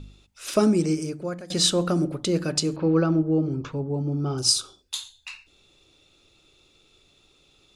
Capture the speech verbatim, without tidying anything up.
Famire ekwata kisooka mu kuteekateeka obulamu bw'omuntu obw'omu maaso.